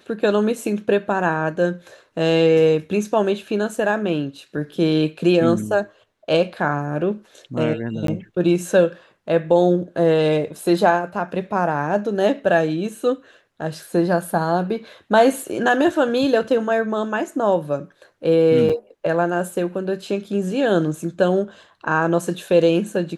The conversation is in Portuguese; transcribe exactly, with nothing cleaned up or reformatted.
porque eu não me sinto preparada, é, principalmente financeiramente, porque Sim, criança é caro, não é é, verdade. por isso é bom, é, você já estar preparado, né, para isso, acho que você já sabe. Mas na minha família eu tenho uma irmã mais nova, é, Hum. ela nasceu quando eu tinha quinze anos, então a nossa diferença de